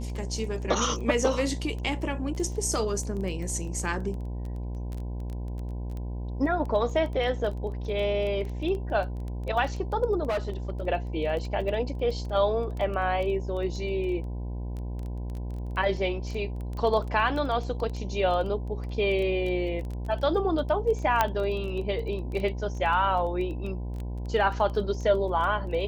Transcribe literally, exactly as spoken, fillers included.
significativa pra mim, mas eu vejo que é pra muitas pessoas também, assim, sabe? Não, com certeza, porque fica... Eu acho que todo mundo gosta de fotografia. Acho que a grande questão é mais hoje a gente colocar no nosso cotidiano, porque tá todo mundo tão viciado em, re- em rede social, em, em tirar foto do celular mesmo.